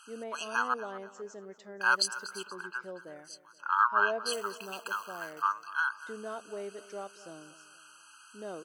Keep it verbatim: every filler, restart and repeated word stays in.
You may honor alliances and return items to people you kill there. However, it is not required. Do not wave at drop zones. Note: